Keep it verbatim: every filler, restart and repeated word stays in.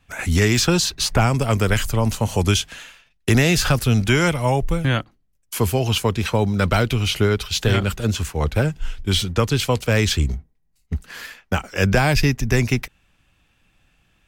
Jezus staande aan de rechterhand van God. Dus ineens gaat er een deur open. Ja. Vervolgens wordt hij gewoon naar buiten gesleurd, gestenigd ja. enzovoort. Hè? Dus dat is wat wij zien. Nou, en daar zit denk ik